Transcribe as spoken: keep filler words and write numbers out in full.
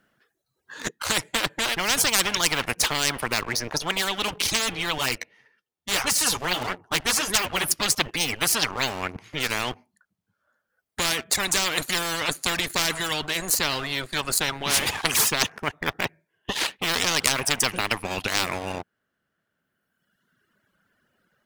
I'm not saying I didn't like it at the time for that reason, because when you're a little kid, you're like, yeah, this is wrong. Like, this is not what it's supposed to be. This is wrong, you know? But turns out if you're a thirty-five-year-old incel, you feel the same way. Exactly, right? Your, your like, attitudes have not evolved at all.